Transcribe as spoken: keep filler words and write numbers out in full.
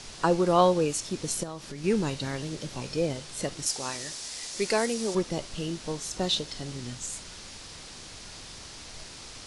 "I would always keep a cell for you, my darling, if I did," said the squire, regarding her with that painful, special tenderness.